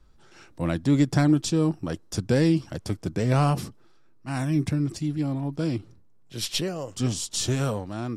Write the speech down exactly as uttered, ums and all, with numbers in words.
But when I do get time to chill, like today, I took the day off. Man, I didn't turn the T V on all day. Just chill. Just chill, man.